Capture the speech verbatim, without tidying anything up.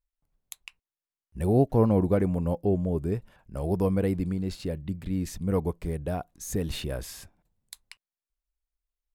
Nĩ gũgũkorwo na ũrugarĩ mũno ũmũthĩ na ũgũthomera ithimi-inĩ cia degrees mĩrongo kenda Celsius.